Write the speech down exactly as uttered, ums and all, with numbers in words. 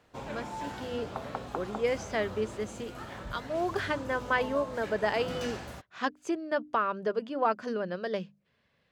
ꯃꯁꯤꯒꯤ courier service ꯑꯁꯤ ꯑꯃꯨꯛ ꯍꯟꯅ ꯃꯥꯌꯣꯛꯅꯕꯗ ꯑꯩ ꯍꯛꯆꯤꯟꯅ ꯄꯥꯝꯗꯕꯒꯤ ꯋꯥꯈꯜꯂꯣꯟ ꯑꯃ ꯂꯩ꯫